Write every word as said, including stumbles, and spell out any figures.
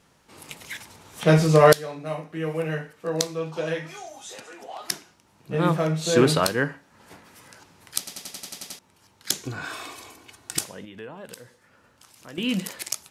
Chances are you'll not be a winner for one of those bags. Anytime soon. Suicider. Well, I need it either. I need